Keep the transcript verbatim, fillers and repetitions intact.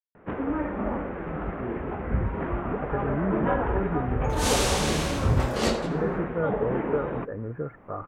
Und englischer Sprache.